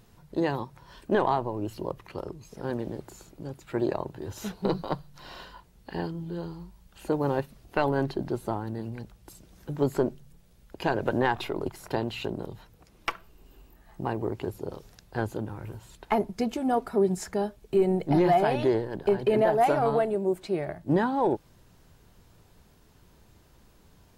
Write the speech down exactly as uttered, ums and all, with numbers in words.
Yeah. No, I've always loved clothes. Yeah. I mean, it's that's pretty obvious. Mm-hmm. And uh, so when I fell into designing, it, it was a kind of a natural extension of my work as a as an artist. And did you know Karinska in L A? Yes, I did. In, I did. in L A or when you moved here? No.